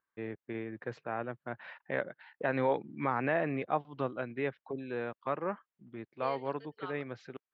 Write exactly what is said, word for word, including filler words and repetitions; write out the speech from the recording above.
في كأس العالم، فهي يعني هو معناه إن أفضل أندية في كل قارة بيطلعوا هي اللي برضه كده هتطلع. يمثّلوا